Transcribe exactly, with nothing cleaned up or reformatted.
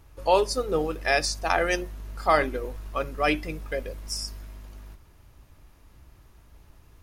Also known as Tyrant Carlo on writing credits.